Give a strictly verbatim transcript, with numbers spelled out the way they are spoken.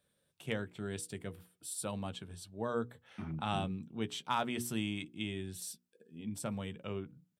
characteristic of so much of his work, mm-hmm. um, which obviously is in some way owed